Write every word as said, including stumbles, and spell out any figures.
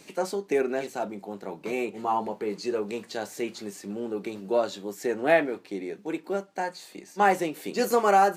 que tá solteiro, né? Quem sabe encontra alguém, uma alma perdida, alguém que te aceite nesse mundo, alguém que goste de você, não é, meu querido? Por enquanto tá difícil. Mas enfim, Dia dos Namorados